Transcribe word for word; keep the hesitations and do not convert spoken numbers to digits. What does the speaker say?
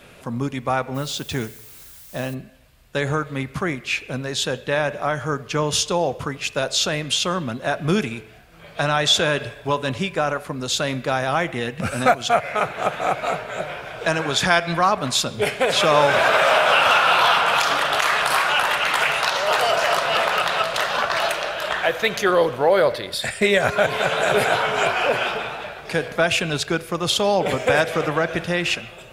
from Moody Bible Institute, and they heard me preach, and they said, "Dad, I heard Joe Stoll preach that same sermon at Moody." And I said, "Well, then he got it from the same guy I did," and it was, and it was Haddon Robinson. So, I think you're owed royalties. Yeah. Confession is good for the soul, but bad for the reputation.